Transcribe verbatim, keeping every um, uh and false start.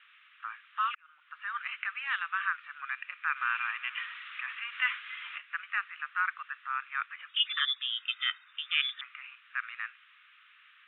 paljon, mutta se on ehkä vielä vähän semmoinen epämääräinen käsite, että mitä sillä tarkoitetaan ja, ja sen kehittäminen.